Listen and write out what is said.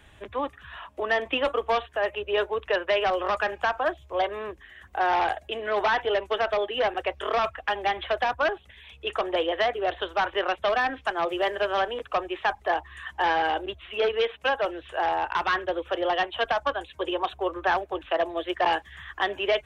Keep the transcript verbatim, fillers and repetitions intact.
Una antiga proposta que hi havia hagut que es deia el rock en tapes, l'hem eh, innovat i l'hem posat al dia amb aquest rock enganxa tapes i, com deies, eh, diversos bars i restaurants, tant el divendres a la nit com dissabte eh, migdia i vespre, doncs, eh, a banda d'oferir la ganxa tapa, doncs podíem escoltar un concert amb música en directe